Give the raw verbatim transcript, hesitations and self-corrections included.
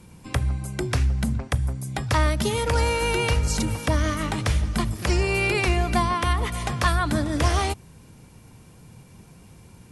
I get wings to fly. I feel that I'm alive.